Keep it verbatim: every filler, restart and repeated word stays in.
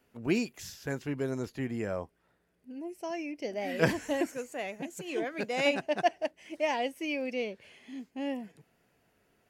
weeks since we've been in the studio. I saw you today. I was going to say, I see you every day. Yeah, I see you today.